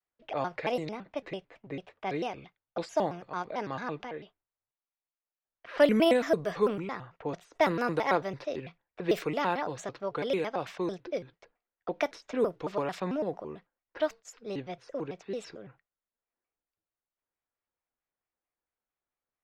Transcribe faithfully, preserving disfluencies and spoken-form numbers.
av Carina Petit Dittariel och sång av Emma Hallberg. Följ med Hubbe Humla på ett spännande äventyr där vi får lära oss att våga leva fullt ut och att tro på våra förmågor trots livets orättvisor.